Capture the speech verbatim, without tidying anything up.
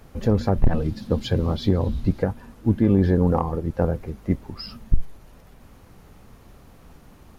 Tots els satèl·lits d'observació òptica utilitzen una òrbita d'aquest tipus.